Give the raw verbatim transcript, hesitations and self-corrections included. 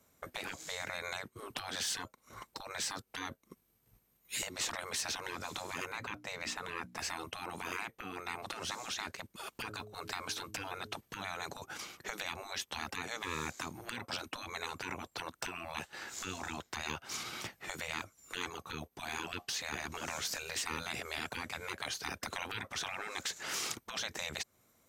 pihappiirin, niin toisessa kunnissa tai ihmisryhmissä se on ajateltu vähän negatiivisena, että se on tuonut vähän epäonnea, mutta on semmoisiakin paikkakuntia, mistä on tallennettu paljon niin kuin hyviä muistoja tai hyvää, että Varposen tuominen on tarkoittanut talolle vaurautta ja hyviä naimakauppoja ja lapsia ja mahdollisesti lisää lehmiä ja kaiken näköistä, että kyllä Varposella on onneksi positiivista